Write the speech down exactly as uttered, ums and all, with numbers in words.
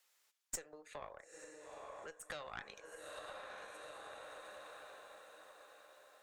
to move forward. Let's go, Ani.